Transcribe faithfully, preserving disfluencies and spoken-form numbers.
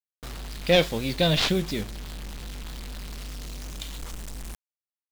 Careful, he's gonna shoot you.